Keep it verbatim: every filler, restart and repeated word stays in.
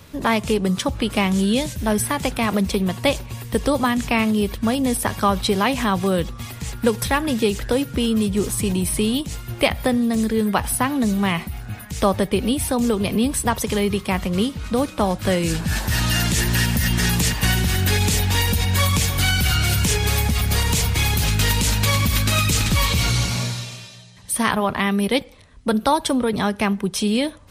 đại kỳ bình chốt vì càng nghĩa đòi sát tay cả bình trình mặt tệ từ tố ban càng nghĩa mấy nơi xã cầu chỉ lấy Harvard lục Trump này dây tối pi này dụ xê đê xê tẹt tân nâng riêng vạ sáng nâng màต่อแต่ติดนี้ส้มลูกเนี่ยนิ้งดับสกิลดีการทางนี้โดยต่อเตยสหรัฐอเมริกาบรรโตชมรมเอากัมพูชี